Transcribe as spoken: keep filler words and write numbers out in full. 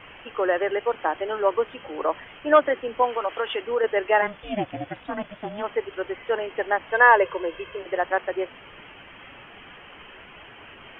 e averle portate in un luogo sicuro. Inoltre si impongono procedure per garantire che le persone bisognose di protezione internazionale come vittime della tratta di esseri